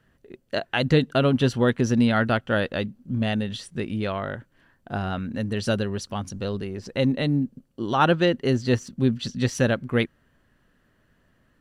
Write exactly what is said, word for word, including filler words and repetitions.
I don't I don't just work as an E R doctor. I, I manage the E R, um, and there's other responsibilities. And and a lot of it is just we've just, just set up great